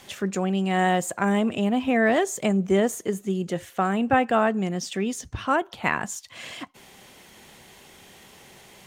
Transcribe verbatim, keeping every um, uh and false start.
for joining us. I'm Anna Harris, and this is the Defined by God Ministries podcast.